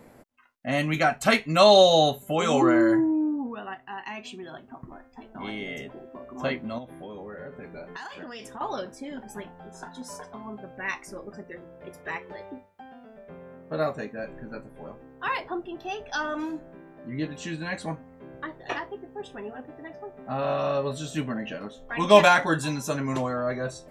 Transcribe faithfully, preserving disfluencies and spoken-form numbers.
And we got Type Null foil Ooh, rare. Ooh, I, I actually really like Type Null. Yeah, cool Type Null foil rare. I think that. I like sure. the way it's hollow too, because like it's just on the back, so it looks like there's it's backlit. But I'll take that because that's a foil. All right, pumpkin cake. Um. You get to choose the next one. I, th I picked the first one. You want to pick the next one? Uh, let's just do Burning Shadows. Burning we'll go Shadows. backwards in the Sun and Moon order, I guess.